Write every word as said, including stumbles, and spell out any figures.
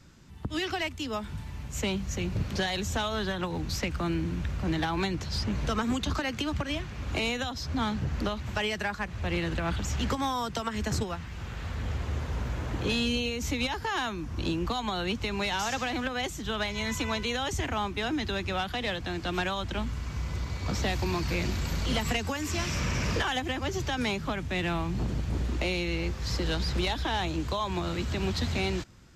¿Subió el colectivo? Sí, sí. Ya el sábado ya lo usé con, con el aumento, sí. ¿Tomas muchos colectivos por día? Eh, dos, no, dos. ¿Para ir a trabajar? Para ir a trabajar, sí. ¿Y cómo tomas esta suba? Y si viaja, incómodo, ¿viste? Muy, ahora, por ejemplo, ves, yo venía en el cincuenta y dos, se rompió, y me tuve que bajar y ahora tengo que tomar otro. O sea, como que... ¿Y la frecuencia? No, la frecuencia está mejor, pero... Eh, si yo, si viaja, incómodo, ¿viste? Mucha gente.